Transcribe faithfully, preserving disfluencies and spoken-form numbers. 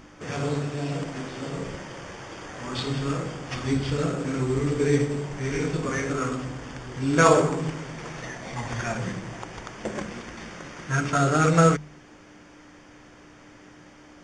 മാഷ് sir, Amit sir, അങ്ങനെ ഓരോരുത്തരെയും പേരെടുത്ത് പറയേണ്ടതാണ്. എല്ലാവർക്കും നമസ്കാരം. ഞാൻ സാധാരണ